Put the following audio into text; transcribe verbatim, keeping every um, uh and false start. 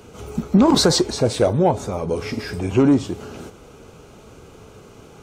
Non, ça c'est à moi, ça. Bon, je, je suis désolé.